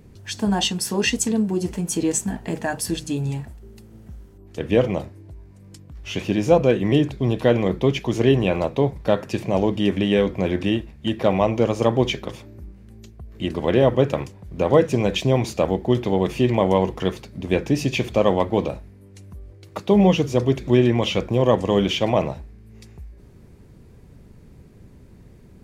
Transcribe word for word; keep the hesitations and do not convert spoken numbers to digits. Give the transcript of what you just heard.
что нашим слушателям будет интересно это обсуждение. Верно. Шахерезада имеет уникальную точку зрения на то, как технологии влияют на людей и команды разработчиков. И говоря об этом, давайте начнем с того культового фильма Warcraft две тысячи второго года. Кто может забыть Уильяма Шатнера в роли шамана?